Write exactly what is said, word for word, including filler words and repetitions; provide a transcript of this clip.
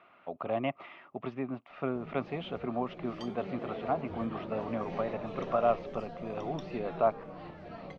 A Ucrânia, o presidente francês afirmou hoje que os líderes internacionais, incluindo os da União Europeia, devem preparar-se para que a Rússia ataque